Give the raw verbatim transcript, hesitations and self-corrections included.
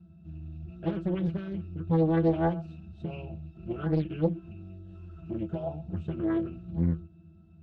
Every Wednesday, we play radio ads, so whatever you do, when you call or send a letter,